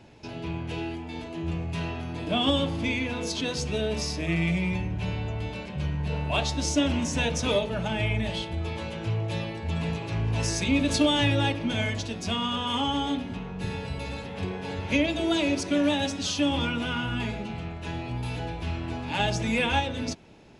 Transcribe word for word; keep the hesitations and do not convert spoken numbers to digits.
It all feels just the same. Watch the sunsets over Heinisch. See the twilight merge to dawn. Hear the waves caress the shoreline as the islands